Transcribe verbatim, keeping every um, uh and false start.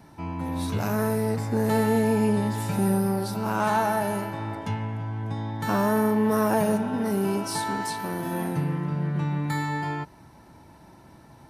Lately it feels like I might need some time.